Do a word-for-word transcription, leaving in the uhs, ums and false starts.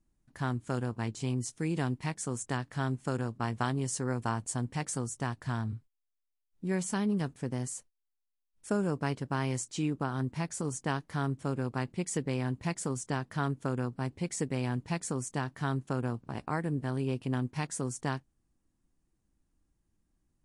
Com photo by James Freed on Pexels dot com. Photo by Vanya Surovats on Pexels dot com. You're signing up for this. Photo by Tobias Giuba on Pexels dot com. Photo by Pixabay on Pexels dot com. Photo by Pixabay on Pexels dot com. Photo by Artem Belyakin on Pexels dot com.